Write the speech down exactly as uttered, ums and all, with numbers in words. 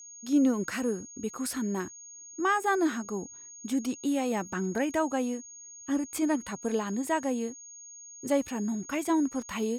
गिनो ओंखारो बेखौ सान्ना, मा जानो हागौ जुदि ए.आइ.आ बांद्राय दावगायो आरो थिरांथाफोर लानो जागायो, जायफ्रा नंखाय जाउनफोर थायो।